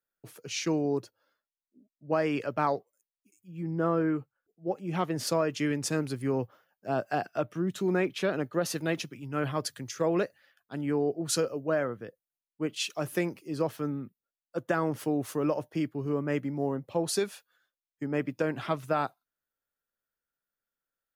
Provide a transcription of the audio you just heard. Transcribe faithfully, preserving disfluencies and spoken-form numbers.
assured way about, you know, what you have inside you in terms of your uh, a, a brutal nature, an aggressive nature, but you know how to control it, and you're also aware of it, which I think is often a downfall for a lot of people who are maybe more impulsive, who maybe don't have that